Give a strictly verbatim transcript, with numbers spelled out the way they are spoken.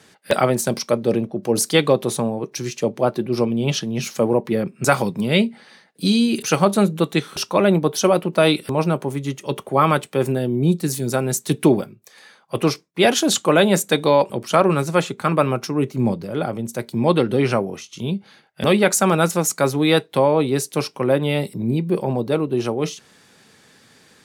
a więc na przykład do rynku polskiego. To są oczywiście opłaty dużo mniejsze niż w Europie Zachodniej. I przechodząc do tych szkoleń, bo trzeba tutaj, można powiedzieć, odkłamać pewne mity związane z tytułem. Otóż pierwsze szkolenie z tego obszaru nazywa się Kanban Maturity Model, a więc taki model dojrzałości. No i jak sama nazwa wskazuje, to jest to szkolenie niby o modelu dojrzałości.